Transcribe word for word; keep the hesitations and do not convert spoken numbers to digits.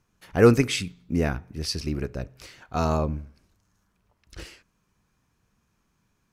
I don't think she, yeah, let's just leave it at that. Um,